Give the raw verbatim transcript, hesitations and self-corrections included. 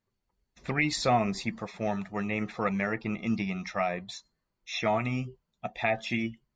Three songs he performed were named for American Indian tribes: Shawnee, Apache,